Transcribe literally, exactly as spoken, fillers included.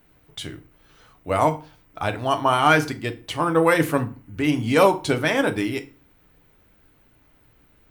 to? Well, I want my eyes to get turned away from being yoked to vanity